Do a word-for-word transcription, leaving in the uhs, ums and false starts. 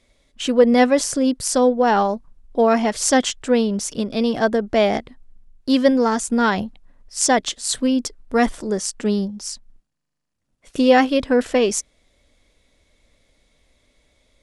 She would never sleep so well or have such dreams in any other bed. Even last night, such sweet, breathless dreams. Thea hid her face